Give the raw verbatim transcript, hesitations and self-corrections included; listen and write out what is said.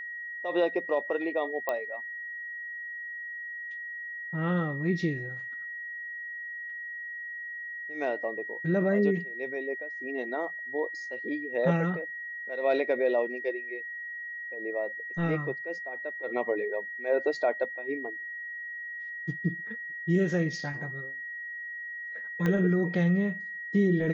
तब जाके प्रॉपरली काम हो पाएगा। हाँ वही चीज है। नहीं, मैं बताऊँ देखो, मतलब आ, जो भाई। ठेले वेले का सीन है ना, वो सही है, बट हाँ घर वाले कभी अलाउ नहीं करेंगे। पहली बात, इसलिए हाँ। खुद का स्टार्टअप करना पड़ेगा। मेरा तो स्टार्टअप का ही मन ये सही है। हाँ। स्टार्टअप है भाई। मतलब लोग कहेंगे कि